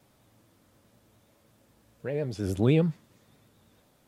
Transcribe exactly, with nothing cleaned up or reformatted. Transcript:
Rams is Liam.